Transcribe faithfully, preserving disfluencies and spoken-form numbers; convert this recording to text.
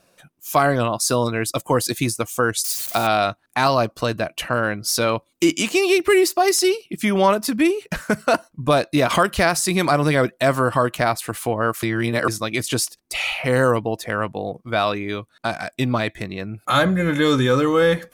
firing on all cylinders. Of course, if he's the first uh, ally played that turn. So it, it can get pretty spicy if you want it to be. But yeah, hard casting him, I don't think I would ever hard cast for four for the arena. It's like, it's just terrible, terrible value, uh, in my opinion. I'm going to go the other way.